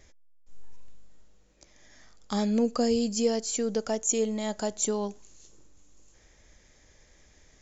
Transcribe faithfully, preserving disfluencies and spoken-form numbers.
А ну ка иди отсюда котельная котел